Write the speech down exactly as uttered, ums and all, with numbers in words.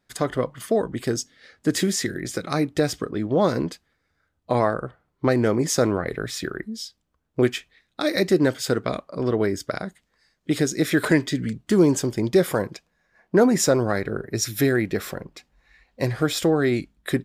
I've talked about before, because the two series that I desperately want are my Nomi Sunrider series, which I, I did an episode about a little ways back, because if you're going to be doing something different, Nomi Sunrider is very different, and her story could